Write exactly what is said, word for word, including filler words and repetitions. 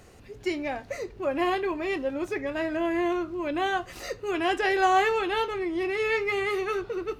จริงอ่ะหัวหน้าหนูไม่เห็นจะรู้สึกอะไรเลยอ่ะหัวหน้าหัวหน้าใจร้ายหัวหน้าทำอย่างนี้ได้ยังไง